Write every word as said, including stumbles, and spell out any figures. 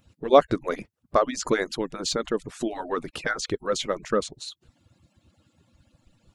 Reluctantly, Bobby's glance went to the center of the floor where the casket rested on trestles.